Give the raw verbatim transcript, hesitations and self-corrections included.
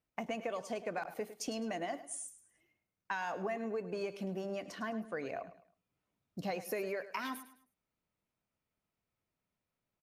I think it'll take about fifteen minutes. Uh, when would be a convenient time for you? Okay, so you're asking